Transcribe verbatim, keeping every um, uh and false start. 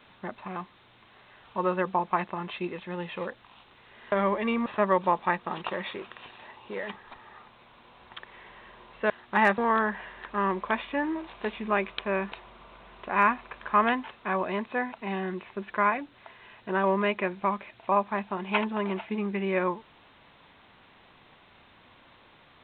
reptile, although their ball python sheet is really short. So any several ball python care sheets here. So I have more um, questions that you'd like to to ask, comment, I will answer, and subscribe. And I will make a ball, ball python handling and feeding video